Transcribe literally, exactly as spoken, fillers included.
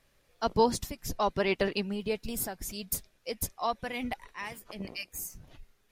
A postfix operator immediately succeeds its operand, as in "X".